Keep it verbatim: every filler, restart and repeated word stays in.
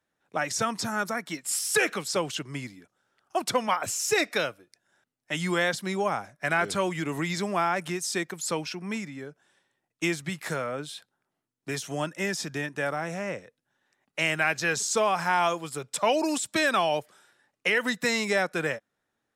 Like, sometimes I get sick of social media. I'm talking about sick of it. And you asked me why. And I yeah. told you the reason why I get sick of social media is because this one incident that I had. And I just saw how it was a total spinoff, everything after that.